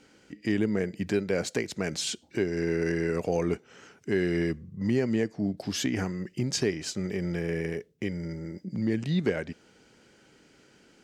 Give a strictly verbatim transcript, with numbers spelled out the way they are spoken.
Ellemann i den der statsmands øh, rolle, øh, mere og mere kunne, kunne se ham indtage sådan en, øh, en mere ligeværdig